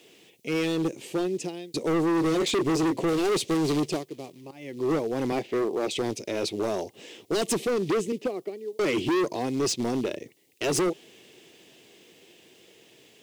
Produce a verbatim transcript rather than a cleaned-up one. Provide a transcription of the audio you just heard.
And fun times over, they actually visited Coronado Springs, and we talk about Maya Grill, one of my favorite restaurants as well. Lots of fun Disney talk on your way here on this Monday. As a